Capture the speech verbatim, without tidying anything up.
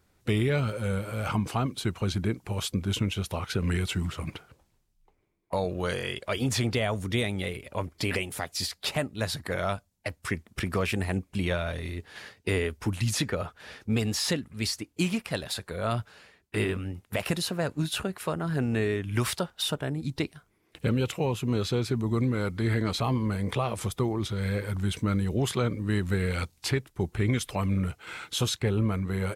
bære øh, ham frem til præsidentposten, det synes jeg straks er mere tvivlsomt. Og, øh, og en ting, det er jo vurderingen af, om det rent faktisk kan lade sig gøre, at Prigozhin han bliver øh, øh, politiker. Men selv hvis det ikke kan lade sig gøre, øh, hvad kan det så være udtryk for, når han øh, lufter sådanne idéer? Jamen, jeg tror, som jeg sagde til at begynde med, at det hænger sammen med en klar forståelse af, at hvis man i Rusland vil være tæt på pengestrømmene, så skal man være